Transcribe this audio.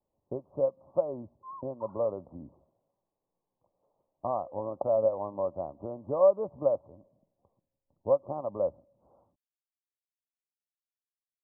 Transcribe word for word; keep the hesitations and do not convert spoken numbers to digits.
except faith in the blood of Jesus. All right, we're going to try that one more time. To enjoy this blessing, what kind of blessing?